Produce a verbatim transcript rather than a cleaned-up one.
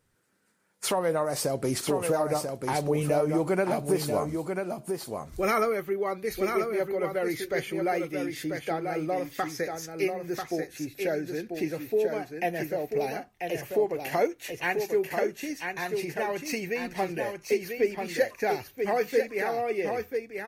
Throw in our S L B Sports Roundup, and we know you're going to love this one. You're going to love this one. Well, hello everyone. This well, week I've got a very special lady. She's done a lot of facets in the sport she's chosen. She's a former N F L player, a former coach, and still coaches, and she's now a T V pundit. It's Phoebe Schechter. Hi Phoebe, how are you? Hi Phoebe.